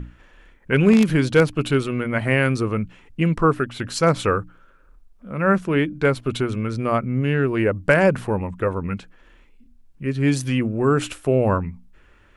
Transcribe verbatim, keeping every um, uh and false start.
and leave his despotism in the hands of an imperfect successor, an earthly despotism is not merely a bad form of government, it is the worst form.